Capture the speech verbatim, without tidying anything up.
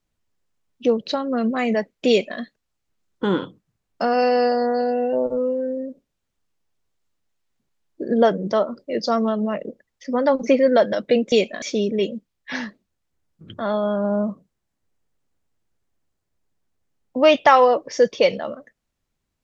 有专门卖的店啊。嗯，呃，冷的有专门卖的，什么东西是冷的冰店啊？麒麟。呃，味道是甜的吗？